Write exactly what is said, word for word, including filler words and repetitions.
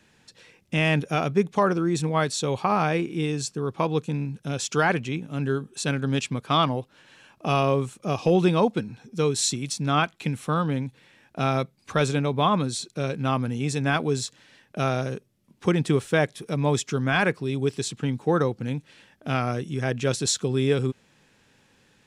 And uh, a big part of the reason why it's so high is the Republican uh, strategy under Senator Mitch McConnell of uh, holding open those seats, not confirming uh, President Obama's uh, nominees. And that was uh, put into effect uh, most dramatically with the Supreme Court opening. Uh, you had Justice Scalia, who